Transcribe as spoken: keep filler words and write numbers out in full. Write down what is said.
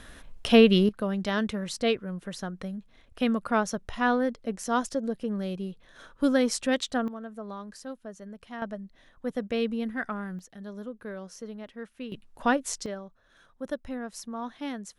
Katie, going down to her stateroom for something, came across a pallid, exhausted-looking lady who lay stretched on one of the long sofas in the cabin with a baby in her arms and a little girl sitting at her feet, quite still, with a pair of small hands